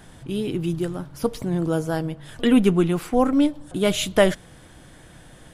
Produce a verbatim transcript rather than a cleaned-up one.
и видела собственными глазами. Люди были в форме. Я считаю,